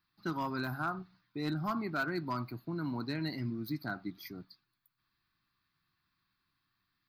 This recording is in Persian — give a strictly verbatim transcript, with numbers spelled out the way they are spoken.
قابل هم به الهامی برای بانک خون مدرن امروزی تبدیل شد.